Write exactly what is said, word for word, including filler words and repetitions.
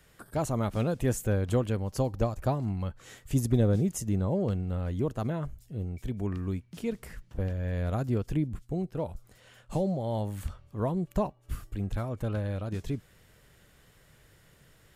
Casa mea pe net este george moțoc punct com. Fiți bineveniți din nou în iurta mea, în tribul lui Kirk, pe radiotrib punct ro, home of Rom Top, printre altele Radiotrib.